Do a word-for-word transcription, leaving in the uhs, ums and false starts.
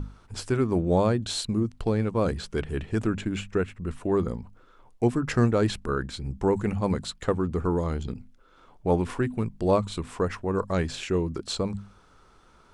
Instead of the wide, smooth plain of ice that had hitherto stretched before them, overturned icebergs and broken hummocks covered the horizon, while the frequent blocks of freshwater ice showed that some